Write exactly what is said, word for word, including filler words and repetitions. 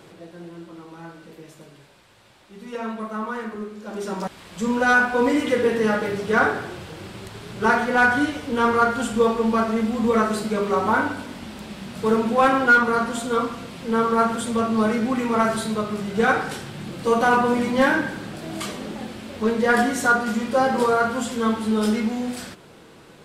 berkaitan dengan penambahan T P S tadi. Itu yang pertama yang perlu kami sampaikan. Jumlah pemilih D P T H P tiga, laki-laki enam ratus dua puluh empat ribu dua ratus tiga puluh delapan, perempuan enam ratus empat puluh lima ribu lima ratus empat puluh tiga, total pemilihnya menjadi satu juta dua ratus enam puluh sembilan ribu